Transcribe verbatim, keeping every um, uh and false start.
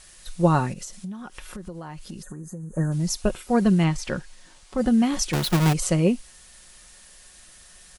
Wise, not for the lackeys, resumed Aramis, but for the master. For the masters, we may say.